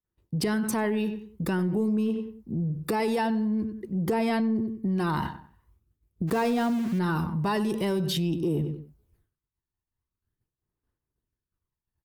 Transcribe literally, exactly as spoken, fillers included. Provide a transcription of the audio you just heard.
Jantari, Gangumi, Gayan, Guyana, Guyana, Bali L G A.